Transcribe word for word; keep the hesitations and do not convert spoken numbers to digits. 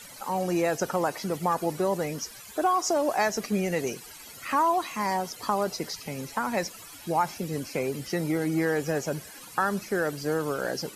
only as a collection of marble buildings, but also as a community. How has politics changed? How has Washington changed in your years as an armchair observer, as a